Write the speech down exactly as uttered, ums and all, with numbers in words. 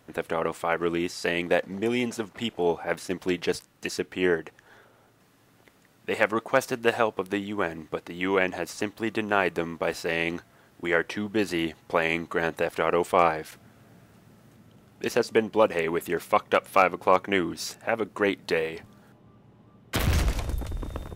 Grand Theft Auto five release, saying that millions of people have simply just disappeared. They have requested the help of the U N, but the U N has simply denied them by saying, "We are too busy playing Grand Theft Auto five. This has been Bloodhay with your fucked up five o'clock news. Have a great day.